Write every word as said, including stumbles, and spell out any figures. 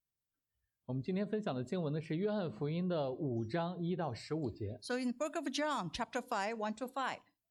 我们今天分享的经文呢是约翰福音的五章一到十五节。So in the book of John, chapter five, one to five.